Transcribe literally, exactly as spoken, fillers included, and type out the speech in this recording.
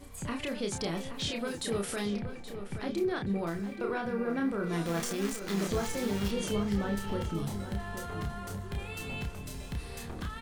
After his death, she wrote to a friend, "I do not mourn, but rather remember my blessings and the blessing of his long life with me."